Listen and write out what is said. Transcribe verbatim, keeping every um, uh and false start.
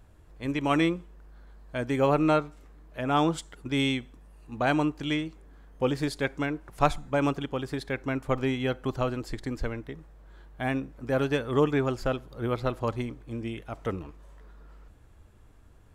In the morning, uh, the governor announced the bi-monthly policy statement, first bi-monthly policy statement for the year two thousand sixteen seventeen, and there was a role reversal, reversal for him in the afternoon.